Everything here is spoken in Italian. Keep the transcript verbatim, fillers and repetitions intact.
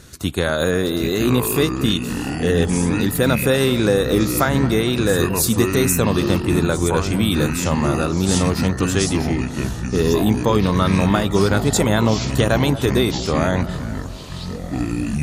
E in effetti ehm, il Fianna Fáil e il Fine Gael si detestano dai tempi della guerra civile, insomma dal millenovecentosedici eh, in poi non hanno mai governato insieme e hanno chiaramente detto eh,